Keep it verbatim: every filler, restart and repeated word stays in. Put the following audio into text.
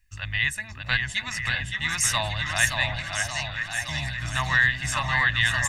amazing, but he was good. He was solid. I think. Nowhere. He's still nowhere near this